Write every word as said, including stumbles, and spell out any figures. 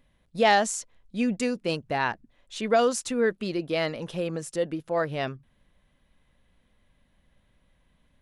Yes, you do think that. She rose to her feet again and came and stood before him.